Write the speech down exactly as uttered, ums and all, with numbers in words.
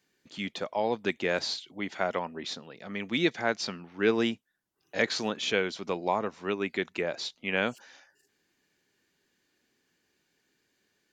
Thank you to all of the guests we've had on recently. I mean, we have had some really excellent shows with a lot of really good guests, you know?